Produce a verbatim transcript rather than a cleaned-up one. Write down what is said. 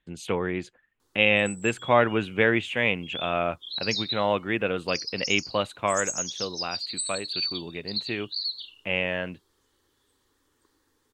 and stories. And this card was very strange. Uh, I think we can all agree that it was like an A plus card until the last two fights, which we will get into. And